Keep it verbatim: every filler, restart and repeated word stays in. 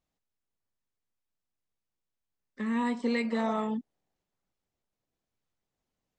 Ai, que legal.